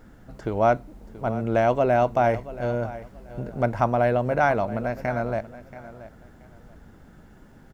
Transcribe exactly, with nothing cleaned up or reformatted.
ถือว่ามันแล้วก็แล้วไปเออมันทำอะไรเราไม่ได้หรอกมันได้แค่นั้นแหละ